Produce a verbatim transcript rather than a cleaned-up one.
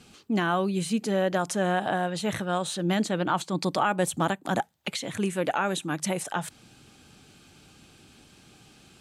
Nou, je ziet uh, dat, uh, we zeggen wel eens, mensen hebben een afstand tot de arbeidsmarkt. Maar de, ik zeg liever, de arbeidsmarkt heeft af.